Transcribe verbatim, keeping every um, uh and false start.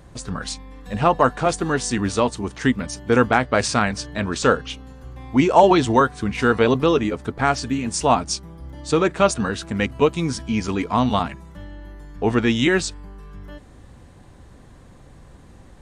customers and help our customers see results with treatments that are backed by science and research. We always work to ensure availability of capacity and slots so that customers can make bookings easily online. Over the years,